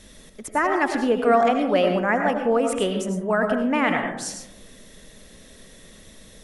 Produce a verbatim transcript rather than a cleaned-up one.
It's bad enough to be a girl anyway when I like boys' games and work and manners.